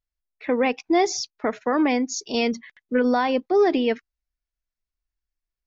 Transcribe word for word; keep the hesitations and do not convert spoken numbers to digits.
correctness, performance, and reliability of